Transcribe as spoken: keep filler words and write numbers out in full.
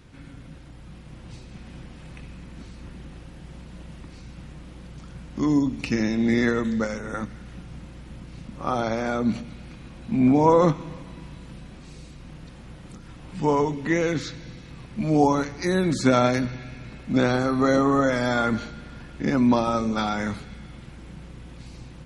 Who can hear better? I have more focus, more insight than I've ever had in my life.